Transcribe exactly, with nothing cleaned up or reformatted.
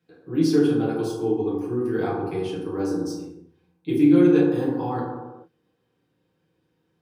Research in medical school will improve your application for residency. If you go to the N R